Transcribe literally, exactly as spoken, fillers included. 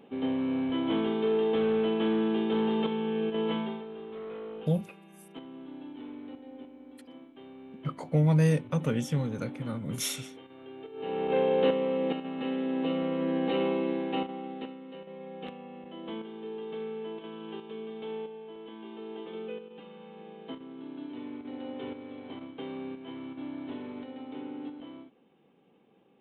お、ここまであといち文字だけなのに。